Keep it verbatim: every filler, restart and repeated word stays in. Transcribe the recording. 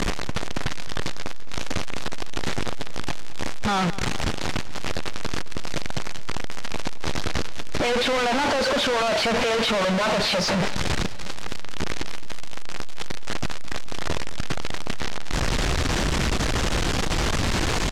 हाँ तेल छोड़ लेना, तो इसको छोड़ो अच्छे, तेल छोड़ो बहुत अच्छे से।